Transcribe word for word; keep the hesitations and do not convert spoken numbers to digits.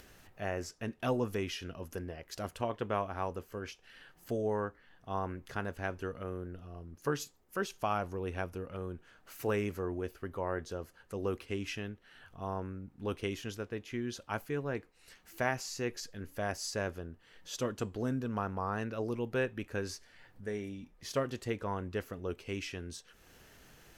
as an elevation of the next. I've talked about how the first four um, kind of have their own, um, first first five really have their own flavor with regards of the location, um, locations that they choose. I feel like Fast Six and Fast Seven start to blend in my mind a little bit because they start to take on different locations